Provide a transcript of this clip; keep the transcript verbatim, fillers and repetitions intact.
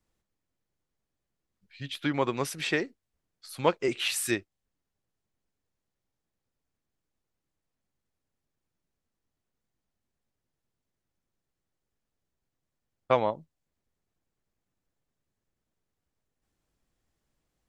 Hiç duymadım. Nasıl bir şey? Sumak ekşisi. Tamam.